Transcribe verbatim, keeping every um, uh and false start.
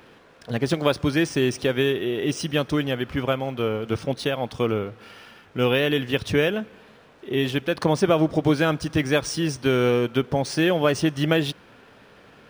La question qu'on va se poser, c'est est-ce qu'il y avait, et si bientôt il n'y avait plus vraiment de, de frontières entre le, le réel et le virtuel. Et je vais peut-être commencer par vous proposer un petit exercice de, de pensée. On va essayer d'imaginer